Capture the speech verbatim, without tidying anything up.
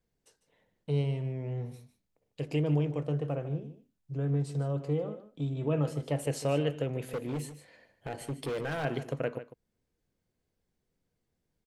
Em, el clima es muy importante para mí, lo he mencionado creo, y bueno, si es que hace sol estoy muy feliz, así que nada, listo para comer.